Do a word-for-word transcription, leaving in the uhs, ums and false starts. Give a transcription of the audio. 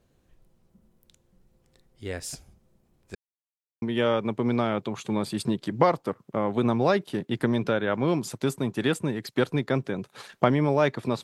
Yes. Я напоминаю о том, что у нас есть некий бартер. Вы нам лайки и комментарии, а мы вам, соответственно, интересный экспертный контент. Помимо лайков нас